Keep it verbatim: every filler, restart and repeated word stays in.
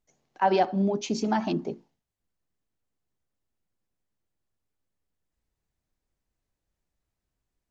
Había muchísima gente.